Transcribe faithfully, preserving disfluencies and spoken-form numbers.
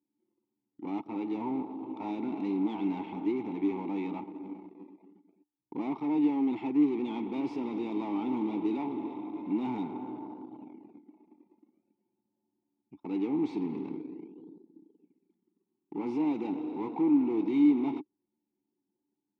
وأخرجه قال أي معنى حديث أبي هريرة. وأخرجه من حديث ابن عباس رضي الله عنهما بلفظ نهى، أخرجه مسلم. وزاد وكل ذي مخ